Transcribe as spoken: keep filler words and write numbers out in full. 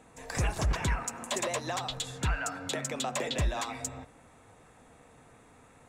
Grâce à ta, c'est belle large. Tel comme ma belle large.